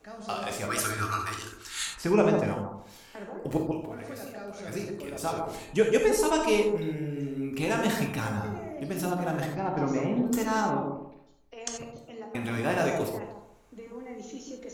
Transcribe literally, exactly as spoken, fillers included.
Ah, decía, ¿habéis oído hablar de ella? Seguramente no. ¿Perdón? Pues, pues, pues, es decir, quién sabe. Yo, yo pensaba que, mmm, que era mexicana. Yo pensaba que era mexicana, pero me he enterado. En realidad era de Cozumel.